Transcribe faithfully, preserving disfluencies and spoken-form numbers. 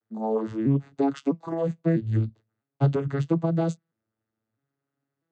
Говорю, так что кровь пойдет, а только что подаст.